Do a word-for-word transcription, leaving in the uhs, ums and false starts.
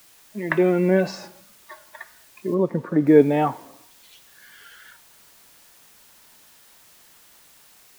You're doing this. Okay, we're looking pretty good now.